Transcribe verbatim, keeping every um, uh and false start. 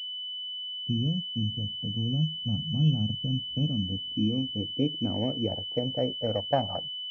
Tio simpletegulas la mallarĝan sferon de tio de dek naŭ jarcentaj eŭropanoj.